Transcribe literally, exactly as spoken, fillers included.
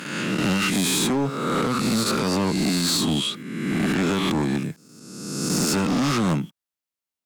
Все, как им сказал Иисус, приготовили. За ужином